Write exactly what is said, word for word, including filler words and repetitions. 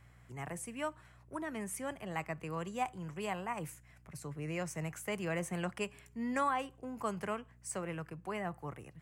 Recibió una mención en la categoría In Real Life por sus videos en exteriores en los que no hay un control sobre lo que pueda ocurrir.